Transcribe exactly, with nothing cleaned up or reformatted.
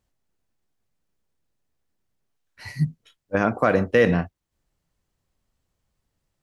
Dejan cuarentena.